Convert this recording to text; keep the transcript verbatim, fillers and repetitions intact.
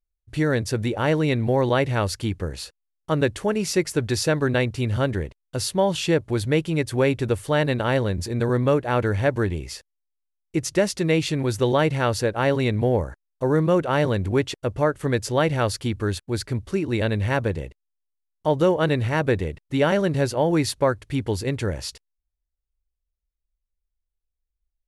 appearance of the Eilean Mor lighthouse keepers. On the twenty-sixth of December nineteen hundred, a small ship was making its way to the Flannan Islands in the remote Outer Hebrides. Its destination was the lighthouse at Eilean Mor, a remote island which, apart from its lighthouse keepers, was completely uninhabited. Although uninhabited, the island has always sparked people's interest.